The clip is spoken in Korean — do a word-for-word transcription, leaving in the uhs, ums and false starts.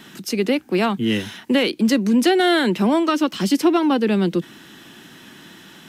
붙이기도 했고요. 예. 근데 이제 문제는 병원 가서 다시 처방받으려면 또